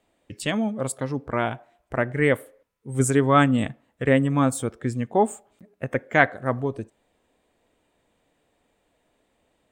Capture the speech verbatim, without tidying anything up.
тему. Расскажу про прогрев, вызревание, реанимацию отказников. Это как работать